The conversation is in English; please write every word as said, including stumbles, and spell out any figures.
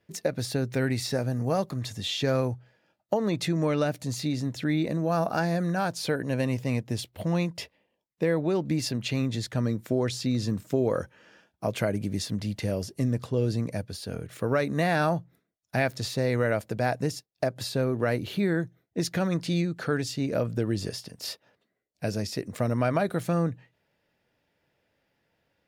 It's episode thirty-seven. Welcome to the show. Only two more left in season three, and while I am not certain of anything at this point, there will be some changes coming for season four. I'll try to give you some details in the closing episode. For right now, I have to say right off the bat, this episode right here is coming to you courtesy of The Resistance. As I sit in front of my microphone,